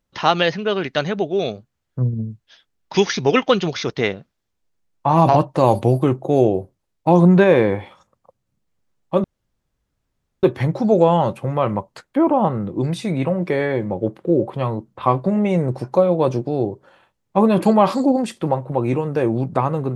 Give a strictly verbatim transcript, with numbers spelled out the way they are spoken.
다음에 생각을 일단 해보고, 음. 그 혹시 먹을 건 좀 혹시 어때? 아, 아, 맞다. 먹을 거. 아, 근데, 아, 근데 밴쿠버가 정말 막 특별한 음식 이런 게 막 없고, 그냥 다국민 국가여가지고, 아, 그냥 정말 한국 음식도 많고 막 이런데, 우- 나는 근데